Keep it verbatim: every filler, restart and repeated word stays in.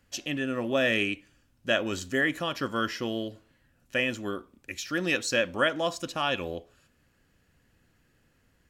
ended in a way that was very controversial. Fans were extremely upset. Bret lost the title.